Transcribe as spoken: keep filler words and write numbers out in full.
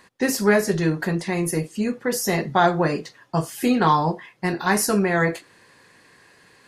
This residue contains a few percent by weight of phenol and isomeric